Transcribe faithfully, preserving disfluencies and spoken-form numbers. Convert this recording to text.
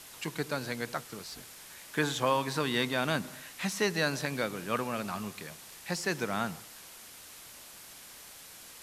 좋겠다는 생각이 딱 들었어요. 그래서 저기서 얘기하는 헤세드에 대한 생각을 여러분하고 나눌게요. 헤세드란